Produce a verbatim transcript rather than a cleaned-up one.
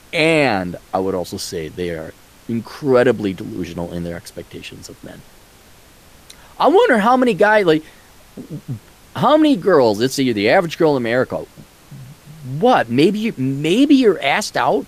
And I would also say they are incredibly delusional in their expectations of men. I wonder how many guys, like, how many girls, let's say you're the average girl in America, what, maybe, maybe you're asked out